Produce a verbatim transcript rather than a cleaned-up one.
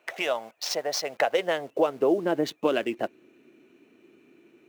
Se desencadenan cuando una despolarización